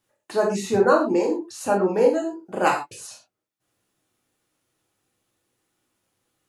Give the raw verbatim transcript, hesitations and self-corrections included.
Tradicionalment s'anomenen raps.